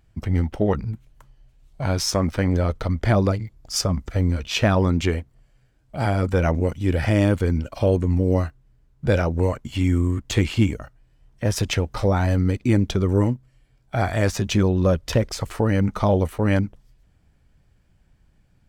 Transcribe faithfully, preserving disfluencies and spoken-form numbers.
something important, as something uh, compelling, something uh, challenging uh, that I want you to have, and all the more that I want you to hear. Ask that you'll climb into the room. I ask that you'll uh, text a friend, call a friend,